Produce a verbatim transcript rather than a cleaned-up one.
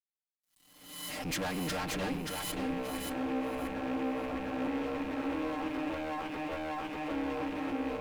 Dragon, dragon, dragon, dragon.